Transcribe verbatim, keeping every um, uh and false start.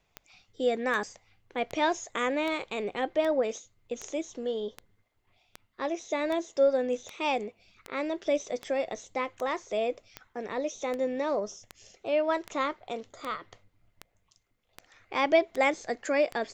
he announced. "My pals Anna and Abel will assist me." Alexander stood on his head. Anna placed a tray of stacked glasses on Alexander's nose. Everyone tapped and tapped. Abel placed a tray of